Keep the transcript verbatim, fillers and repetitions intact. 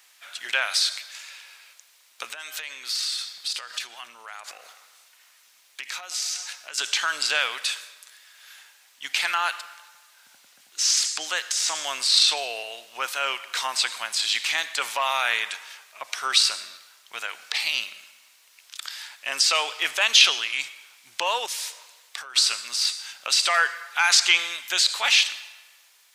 at your desk. But then things start to unravel. Because, as it turns out, you cannot split someone's soul without consequences. You can't divide a person without pain. And so eventually, both persons start asking this question.